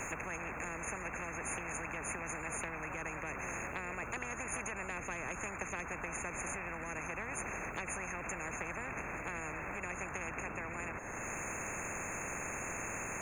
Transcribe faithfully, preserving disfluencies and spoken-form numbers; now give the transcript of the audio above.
the plane, um, some of the calls that she usually gets, she wasn't necessarily getting. But, um, I, I mean, I think she did enough. I, I think the fact that they substituted a lot of hitters actually helped in our favor. Um, you know, I think they had kept their lineup.